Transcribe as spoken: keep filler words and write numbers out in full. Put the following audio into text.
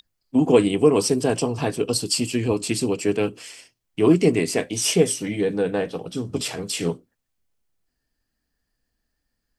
如果你问我现在的状态，就二十七岁后，其实我觉得有一点点像一切随缘的那种，就不强求。